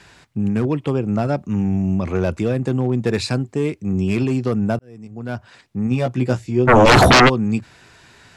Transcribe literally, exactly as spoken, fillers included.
No he vuelto a ver nada mm, relativamente nuevo interesante, ni he leído nada de ninguna ni aplicación, ni juego, ni